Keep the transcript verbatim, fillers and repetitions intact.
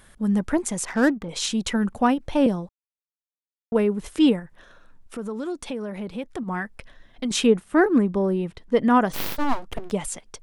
When the princess heard this, she turned quite pale, away with fear, for the little tailor had hit the mark, and she had firmly believed that not a soul could guess it.